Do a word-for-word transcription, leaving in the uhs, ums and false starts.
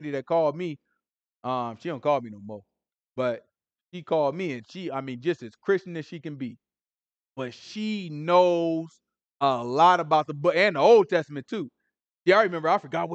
that called me. Um, she don't call me no more, but she called me, and she, I mean, just as Christian as she can be, but she knows a lot about the book and the Old Testament too. Yeah, I remember. I forgot what.